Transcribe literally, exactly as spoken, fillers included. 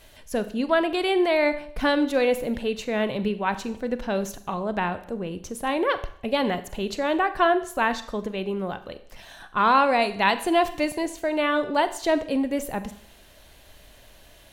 So if you want to get in there, come join us in Patreon and be watching for the post all about the way to sign up. Again, that's patreon.com slash cultivating the lovely. All right, that's enough business for now. Let's jump into this episode.